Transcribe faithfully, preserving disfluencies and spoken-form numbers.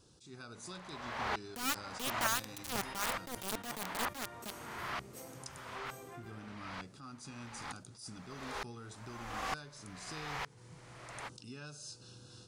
you have it selected, you can do uh, go into my content, I put this in the building folders, building text, and save. Yes.